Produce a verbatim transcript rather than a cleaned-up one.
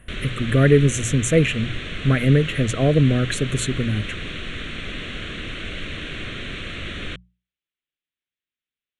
If regarded as a sensation, my image has all the marks of the supernatural.